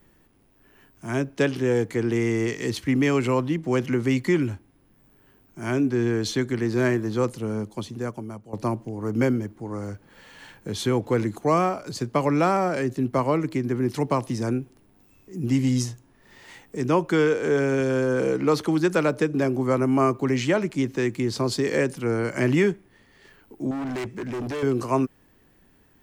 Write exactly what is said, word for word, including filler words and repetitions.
hein, telle qu'elle est exprimée aujourd'hui pour être le véhicule hein, de ce que les uns et les autres considèrent comme important pour eux-mêmes et pour euh, ceux auxquels ils croient. Cette parole-là est une parole qui est devenue trop partisane, une divise. Et donc, euh, lorsque vous êtes à la tête d'un gouvernement collégial qui est, qui est censé être un lieu où les, les deux grandes